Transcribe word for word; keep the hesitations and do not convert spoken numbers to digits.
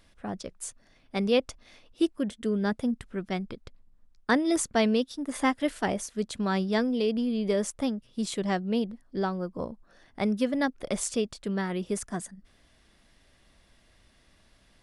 projects, and yet he could do nothing to prevent it, unless by making the sacrifice which my young lady readers think he should have made long ago, and given up the estate to marry his cousin.